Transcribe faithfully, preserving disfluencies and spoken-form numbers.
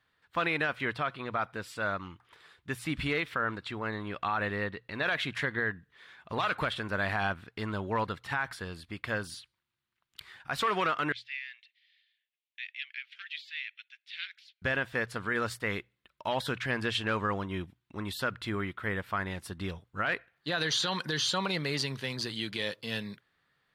Funny enough, you were talking about this um, the C P A firm that you went and you audited, and that actually triggered a lot of questions that I have in the world of taxes, because I sort of want to understand, I've heard you say it, but the tax benefits of real estate also transition over when you when you sub to or you create a finance a deal, right? Yeah, there's so there's so many amazing things that you get in